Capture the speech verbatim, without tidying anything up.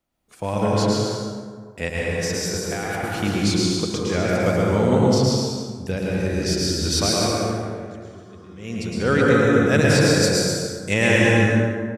Fathers, and it says that after he was put to death by the Romans, that his disciple remains a very good, and then it says, and